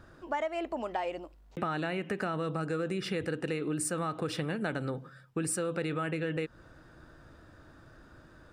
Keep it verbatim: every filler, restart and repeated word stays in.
വരവേൽപ്പുമുണ്ടായിരുന്നു. പാലായത്തുകാവ് ഭഗവതി ക്ഷേത്രത്തിലെ ഉത്സവാഘോഷങ്ങൾ നടന്നു. ഉത്സവ പരിപാടികളുടെ